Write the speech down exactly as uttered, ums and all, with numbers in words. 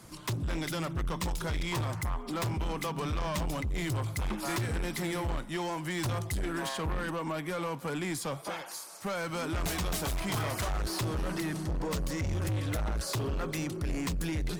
Longer than a brick of cocaine. Lambo double R, I want Eva. They get anything you want, you want Visa. Too rich to worry about my girl or police. Private lamb, we got tequila. So now they body, you relax. So now be play, play.